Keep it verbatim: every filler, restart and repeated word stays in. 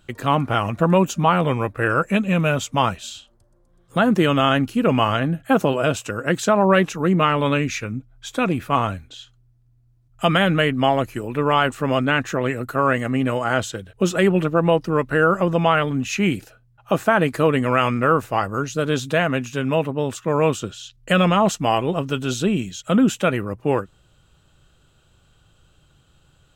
A compound promotes myelin repair in M S mice. Lanthionine ketamine ethyl ester accelerates remyelination, study finds. A man-made molecule derived from a naturally occurring amino acid was able to promote the repair of the myelin sheath, a fatty coating around nerve fibers that is damaged in multiple sclerosis, in a mouse model of the disease, a new study report.